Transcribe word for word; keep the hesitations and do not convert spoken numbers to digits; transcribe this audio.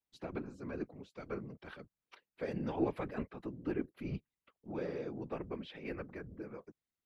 مستقبل الزمالك ومستقبل المنتخب، فان هو فجأة انت تتضرب فيه وضربة مش هينة بجد